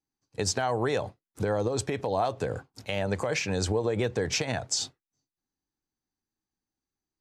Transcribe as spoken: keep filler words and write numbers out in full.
It's now real. There are those people out there. And the question is, will they get their chance?